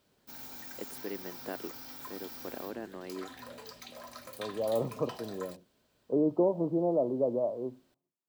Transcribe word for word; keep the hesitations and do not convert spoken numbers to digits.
experimentarlo, pero por ahora no hay. Pues ya dar oportunidad. Oye, ¿cómo funciona la liga ya? ¿Es